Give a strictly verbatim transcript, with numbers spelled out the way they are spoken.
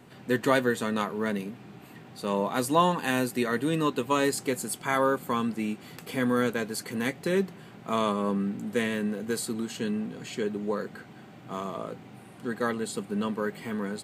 their drivers are not running. So as long as the Arduino device gets its power from the camera that is connected, um, then the solution should work, uh, regardless of the number of cameras